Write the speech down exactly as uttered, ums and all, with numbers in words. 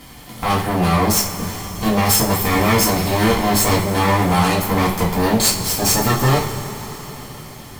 on her nose, and most of the photos, and here there's like no line for like the bridge specifically.